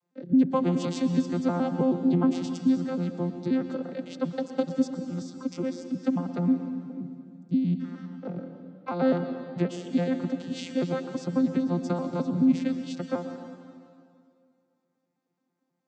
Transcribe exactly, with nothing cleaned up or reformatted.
Nie powiem, że się nie zgadzała, bo nie mam się z czym nie zgadzać, bo ty jako jakiś tam ekspert wyskoczyłeś z tym tematem. I, ale wiesz, ja jako taki świeżak, osoba niewiedząca, od razu mi się jakaś taka